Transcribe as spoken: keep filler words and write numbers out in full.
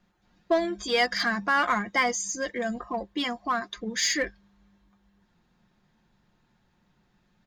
丰捷卡巴尔代斯人口变化图示